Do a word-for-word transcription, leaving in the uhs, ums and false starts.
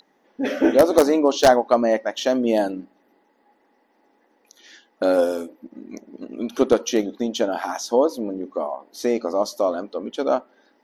Ugye azok az ingosságok, amelyeknek semmilyen ö, kötöttségük nincsen a házhoz, mondjuk a szék, az asztal, nem tudom micsoda,